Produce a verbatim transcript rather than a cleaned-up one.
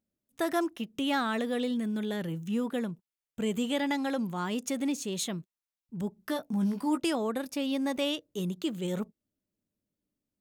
പുസ്തകം കിട്ടിയ ആളുകളിൽ നിന്നുള്ള റിവ്യൂകളും പ്രതികരണങ്ങളും വായിച്ചതിന് ശേഷം ബുക്ക് മുൻകൂട്ടി ഓർഡർ ചെയ്യുന്നതേ എനിക്ക് വെറുപ്പാ.